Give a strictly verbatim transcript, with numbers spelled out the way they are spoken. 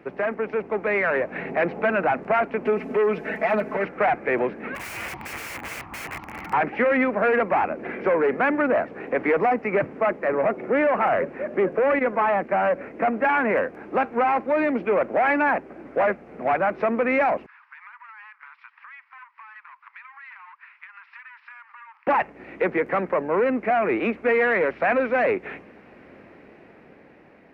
the San Francisco Bay Area and spend it on prostitutes, booze, and, of course, crap tables. I'm sure you've heard about it. So remember this. If you'd like to get fucked and hooked real hard before you buy a car, come down here. Let Ralph Williams do it. Why not? Why, why not somebody else? Remember our address at three forty-five El Camino Real in the city of San Bruno. But if you come from Marin County, East Bay Area, San Jose,